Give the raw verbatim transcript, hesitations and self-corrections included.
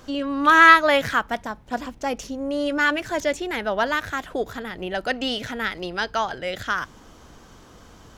ดีมากเลยค่ะประจับประทับใจที่นี่มากไม่เคยเจอที่ไหนแบบว่าราคาถูกขนาดนี้แล้วก็ดีขนาดนี้มาก่อนเลยค่ะ